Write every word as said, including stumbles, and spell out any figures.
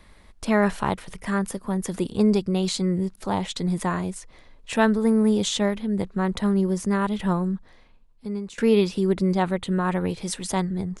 Terrified for the consequence of the indignation that flashed in his eyes, tremblingly assured him that Montoni was not at home, and entreated he would endeavour to moderate his resentment.